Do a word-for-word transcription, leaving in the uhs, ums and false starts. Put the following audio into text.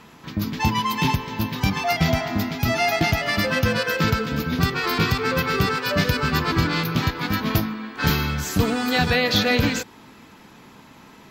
Sumnja beše